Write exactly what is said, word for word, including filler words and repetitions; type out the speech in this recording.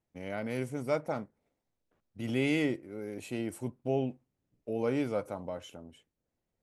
Yani herifin zaten bileği e, şeyi futbol olayı zaten başlamış.